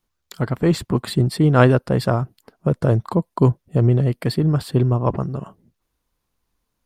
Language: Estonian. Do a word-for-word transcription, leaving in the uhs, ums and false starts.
Aga Facebook sind siin aidata ei saa. Võta end kokku ja mine ikka silmast silma vabandama.